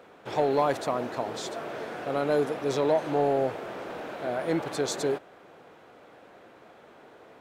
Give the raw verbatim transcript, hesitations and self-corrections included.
whole lifetime cost, and I know that there's a lot more uh, impetus to